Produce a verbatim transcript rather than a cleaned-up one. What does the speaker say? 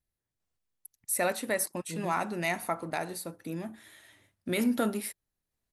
Se ela tivesse Uhum. continuado, né, a faculdade, a sua prima, mesmo estando